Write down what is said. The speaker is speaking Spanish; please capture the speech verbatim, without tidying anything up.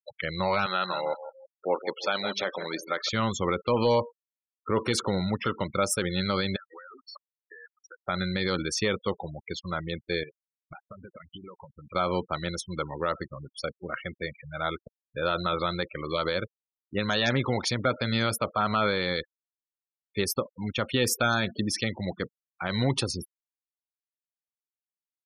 que no ganan o porque pues hay mucha como distracción, sobre todo creo que es como mucho el contraste viniendo de Indian Wells, que están en medio del desierto, como que es un ambiente bastante tranquilo, concentrado, también es un demográfico donde pues hay pura gente en general de edad más grande que los va a ver, y en Miami como que siempre ha tenido esta fama de fiesta, mucha fiesta, en Key Biscayne como que hay muchas